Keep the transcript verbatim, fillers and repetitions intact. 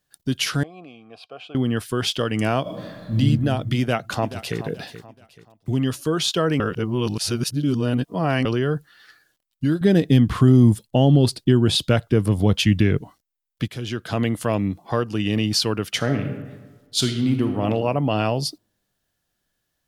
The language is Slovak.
the training, especially when you're first starting out, need not be that complicated. When you're first starting, so this did Len earlier, you're going to improve almost irrespective of what you do because you're coming from hardly any sort of training. So you need to run a lot of miles.